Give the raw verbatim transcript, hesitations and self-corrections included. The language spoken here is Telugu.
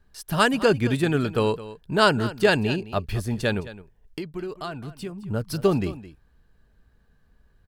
స్థానిక గిరిజనులతో నా నృత్యాన్ని అభ్యసించాను, ఇప్పుడు ఆ నృత్యం నచ్చుతోంది.